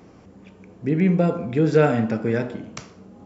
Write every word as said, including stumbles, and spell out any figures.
Bibimbap Gyoza and Takoyaki